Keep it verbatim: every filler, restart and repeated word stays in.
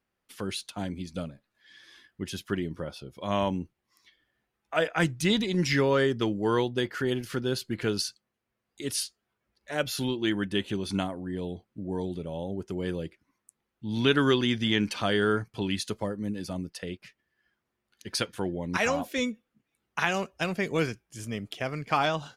first time he's done it, which is pretty impressive. Um, I, I did enjoy the world they created for this because it's absolutely ridiculous, not real world at all, with the way like literally the entire police department is on the take except for one I cop. don't think I don't I don't think what is it his name Kevin Kyle